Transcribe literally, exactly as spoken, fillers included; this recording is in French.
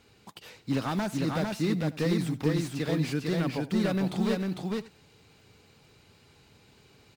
Il ramasse il les ramasse papiers, bouteilles, bouteilles, polystyrène jetés n'importe où. Il a même trouvé, il a même trouvé